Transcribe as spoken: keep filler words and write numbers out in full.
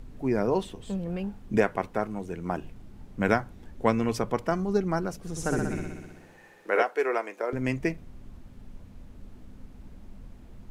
cuidadosos Amén. De apartarnos del mal, ¿verdad? Cuando nos apartamos del mal, las cosas salen bien, ¿verdad? Pero lamentablemente